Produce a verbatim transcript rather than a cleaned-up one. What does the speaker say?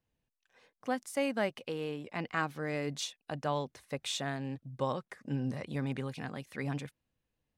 Let's say like a an average adult fiction book mm, that you're maybe looking at like three hundred